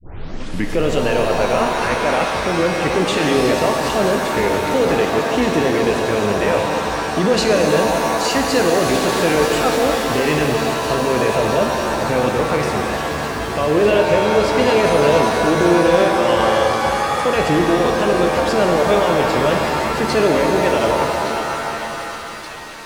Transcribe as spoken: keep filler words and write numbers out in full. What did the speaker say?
미끄러져 내려가다가 발가락 또는 뒤꿈치를 이용해서 터는 그 토어 드래그, 힐 드래그에 대해서 배웠는데요. 이번 시간에는 실제로 리프트를 타고 내리는 방법에 대해서 한번 배워보도록 하겠습니다. 어, 우리나라 대부분 스키장에서는 보드를 어, 손에 들고 타는 걸 탑승하는 걸 허용하고 있지만 실제로 외국에 나가서